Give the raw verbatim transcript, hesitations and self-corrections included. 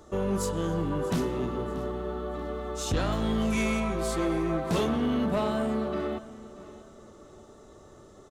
成河像一首澎湃